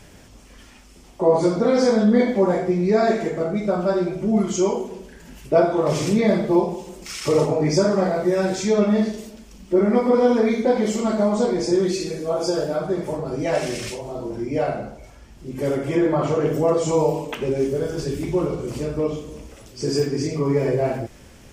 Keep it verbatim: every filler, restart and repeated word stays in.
Concentrarse en el mes por actividades que permitan dar impulso, dar conocimiento, profundizar una cantidad de acciones, pero no perder de vista que es una causa que se debe llevarse adelante en forma diaria, en forma cotidiana, y que requiere mayor esfuerzo de los diferentes equipos los trescientos sesenta y cinco días del año.